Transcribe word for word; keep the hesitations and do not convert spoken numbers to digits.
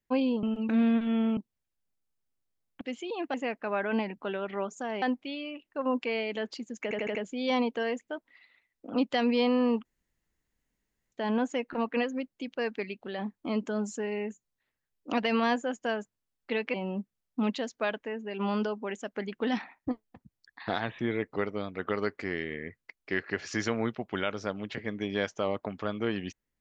Uy, mm, pues sí, en se acabaron el color rosa infantil, como que los chistes que, que- que hacían y todo esto. Y también, ta- no sé, como que no es mi tipo de película. Entonces, además, hasta creo que en muchas partes del mundo por esa película. Ah, sí, recuerdo, recuerdo que, que, que se hizo muy popular, o sea, mucha gente ya estaba comprando y vis-